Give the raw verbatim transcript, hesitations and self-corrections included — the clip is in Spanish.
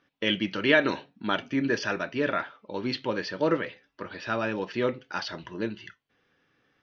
El vitoriano Martín de Salvatierra, obispo de Segorbe, profesaba devoción a San Prudencio.